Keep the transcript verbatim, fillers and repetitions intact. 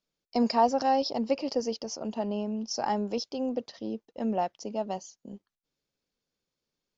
Im Kaiserreich entwickelte sich das Unternehmen zu einem wichtigen Betrieb im Leipziger Westen.